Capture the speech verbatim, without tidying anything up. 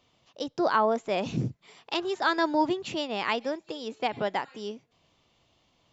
eh two hours eh and he's on a moving train eh I don't think it's that productive